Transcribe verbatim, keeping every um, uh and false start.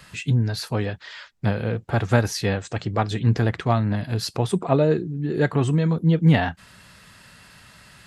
inne swoje perwersje w taki bardziej intelektualny sposób, ale jak rozumiem, nie. nie.